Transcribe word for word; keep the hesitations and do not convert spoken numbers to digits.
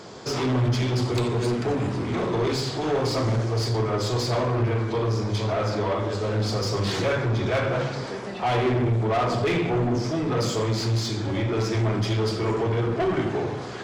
Mantidos pelo poder público. E o orçamento da Seguridade Social, abrangendo todas as entidades e órgãos da administração direta e indireta a ele vinculados, bem como fundações instituídas e mantidas pelo poder público,